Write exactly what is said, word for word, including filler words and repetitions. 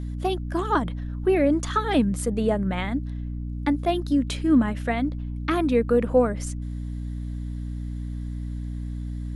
"Thank God, we are in time," said the young man. "And thank you too, my friend, and your good horse.